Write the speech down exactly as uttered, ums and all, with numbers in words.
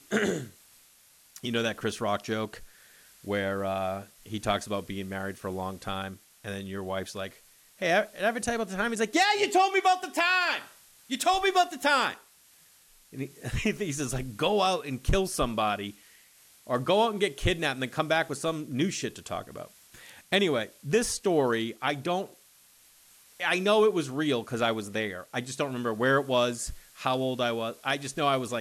you know that Chris Rock joke where uh, he talks about being married for a long time, and then your wife's like, hey, did I ever tell you about the time? He's like, yeah, you told me about the time. You told me about the time. And he, he says, like, go out and kill somebody or go out and get kidnapped and then come back with some new shit to talk about. Anyway, this story, I don't, I know it was real because I was there. I just don't remember where it was, how old I was. I just know I was like